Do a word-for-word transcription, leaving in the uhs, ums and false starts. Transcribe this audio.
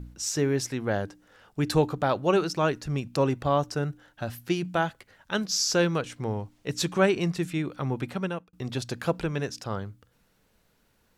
Seriously Red. We talk about what it was like to meet Dolly Parton, her feedback, and so much more. It's a great interview and will be coming up in just a couple of minutes' time.